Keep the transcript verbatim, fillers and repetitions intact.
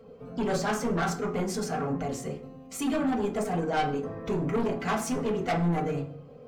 y los hace más propensos a romperse. Siga una dieta saludable que incluye calcio y vitamina D.